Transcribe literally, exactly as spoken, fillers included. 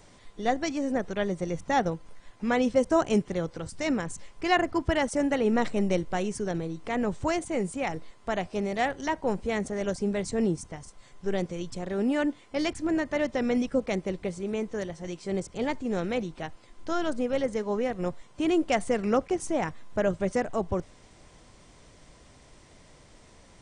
las bellezas naturales del estado. Manifestó, entre otros temas, que la recuperación de la imagen del país sudamericano fue esencial para generar la confianza de los inversionistas. Durante dicha reunión, el exmandatario también dijo que ante el crecimiento de las adicciones en Latinoamérica, todos los niveles de gobierno tienen que hacer lo que sea para ofrecer oportunidades